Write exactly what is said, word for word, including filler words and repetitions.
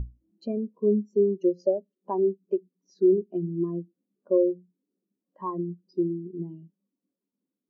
Chen Kun-sing Joseph, Tan Teck Soon, and Michael Tan Kim Nai.